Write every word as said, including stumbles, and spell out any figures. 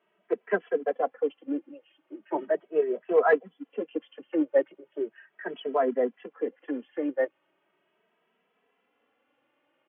the person that approached me is from that area. So I just took it to say that it's a countrywide. I took it to say that